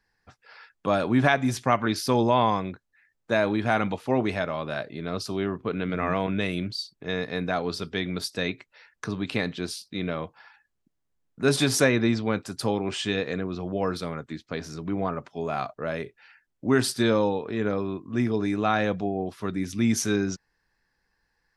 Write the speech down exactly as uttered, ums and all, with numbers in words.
But we've had these properties so long that we've had them before we had all that, you know, so we were putting them in our own names, and, and that was a big mistake, because we can't just, you know, let's just say these went to total shit and it was a war zone at these places and we wanted to pull out, right? We're still, you know, legally liable for these leases.